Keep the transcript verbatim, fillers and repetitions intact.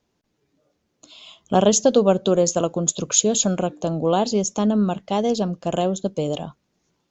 La resta d'obertures de la construcció són rectangulars i estan emmarcades amb carreus de pedra.